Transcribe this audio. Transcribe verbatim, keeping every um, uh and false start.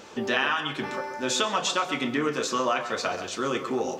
Down, you can, there's so much stuff you can do with this little exercise. It's really cool.